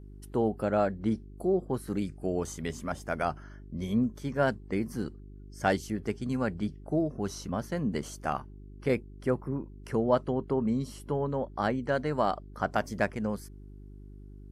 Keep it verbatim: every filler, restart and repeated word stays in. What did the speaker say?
党から立候補する意向を示しましたが、人気が出ず、最終的には立候補しませんでした。結局、共和党と民主党の間では形だけの